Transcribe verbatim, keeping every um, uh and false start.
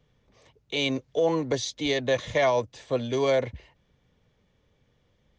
en onbesteede geld verloor